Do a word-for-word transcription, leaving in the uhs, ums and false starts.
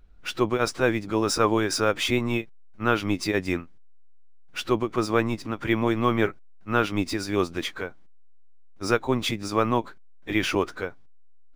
Чтобы оставить голосовое сообщение, нажмите один. Чтобы позвонить на прямой номер, нажмите звездочка. Закончить звонок, решетка.